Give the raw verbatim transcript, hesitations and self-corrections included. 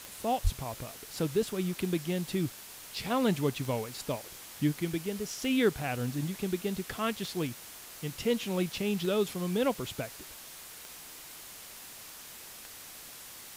thoughts pop up. So this way you can begin to challenge what you've always thought. You can begin to see your patterns, and you can begin to consciously, intentionally change those from a mental perspective.